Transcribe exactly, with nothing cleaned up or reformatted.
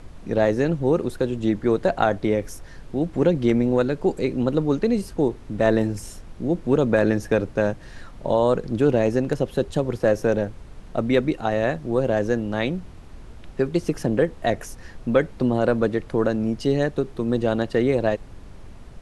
Ryzen और उसका जो जीपीयू होता है आरटीएक्स, वो पूरा गेमिंग वाला को एक मतलब बोलते हैं ना जिसको बैलेंस, वो पूरा बैलेंस करता है। और जो राइजन का सबसे अच्छा प्रोसेसर है अभी अभी आया है वो है Ryzen nine fifty six hundred x. But तुम्हारा बजट थोड़ा नीचे है तो तुम्हें जाना चाहिए राइजन